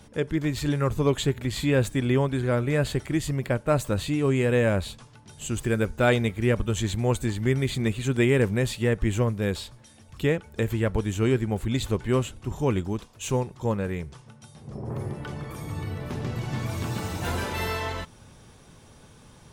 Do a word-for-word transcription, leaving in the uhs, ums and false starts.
Επίθεση της Ελληνοορθόδοξης Εκκλησίας στη Λιόν της Γαλλίας σε κρίσιμη κατάσταση ο ιερέας. Στους τριάντα επτά οι νεκροί από τον σεισμό στη Σμύρνη συνεχίζονται οι έρευνες για επιζώντες. Και έφυγε από τη ζωή ο δημοφιλής ηθοποιός του Hollywood, Sean Connery.